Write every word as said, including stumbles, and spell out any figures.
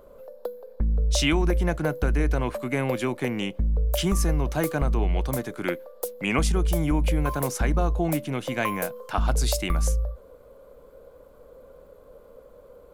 使用できなくなったデータの復元を条件に金銭の対価などを求めてくる身代金要求型のサイバー攻撃の被害が多発しています。